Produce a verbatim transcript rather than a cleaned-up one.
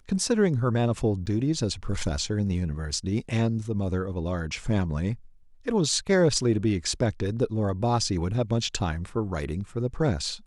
Considering her manifold duties as a professor in the university and the mother of a large family, it was scarcely to be expected that Laura Bassi would have much time for writing for the press.